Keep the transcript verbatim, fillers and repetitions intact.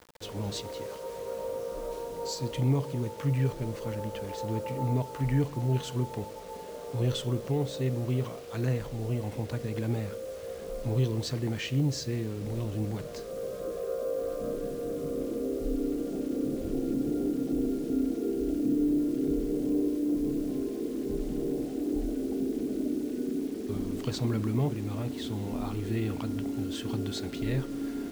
son long cimetière. C'est une mort qui doit être plus dure qu'un naufrage habituel. Ça doit être une mort plus dure que mourir sur le pont. Mourir sur le pont, c'est mourir à l'air, mourir en contact avec la mer. Mourir dans une salle des machines, c'est euh, mourir dans une boîte. Euh, vraisemblablement, les marins qui sont arrivés en rade de, sur rade de Saint-Pierre